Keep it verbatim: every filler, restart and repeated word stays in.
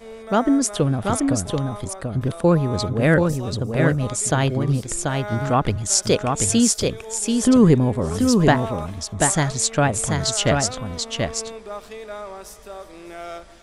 Robin was thrown off Robin his guard, was thrown off his guard. And before he was aware, before he was the aware, boy made a side move, made a side move, dropping his stick, dropping his stick, seized threw him over on his back, over on his back, sat astride upon his chest, on his chest.